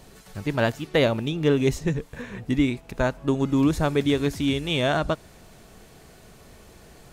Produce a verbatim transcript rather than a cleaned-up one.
Nanti malah kita yang meninggal guys. Jadi kita tunggu dulu sampai dia ke sini ya. Apa